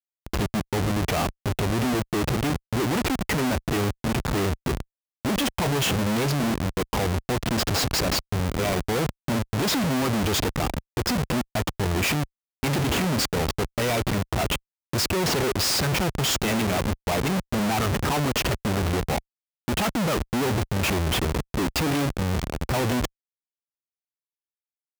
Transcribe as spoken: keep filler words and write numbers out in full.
taking over your job. It's a little bit day-to-day. What if you turn that feeling into creativity? We just published an amazing new book called The Four Keys to Success in A I World, and this is more than just a guide. It's a deep exploration into the human skills that A I can touch, the skills that are essential for standing out and thriving, no matter how much technology evolves. We're talking about real differentiators here, creativity, intelligence,